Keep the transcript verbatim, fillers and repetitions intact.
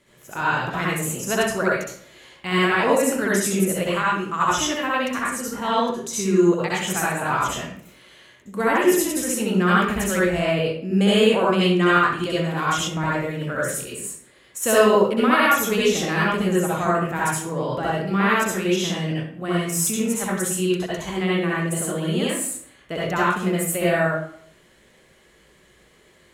uh, behind the scenes. So that's great. And I always encourage students, if they have the option of having taxes withheld, to exercise that option. Graduate students receiving non-compensatory pay may or may not be given that option by their universities. So in my observation, I don't think this is a hard and fast rule, but in my observation, when students have received a ten ninety-nine miscellaneous that documents their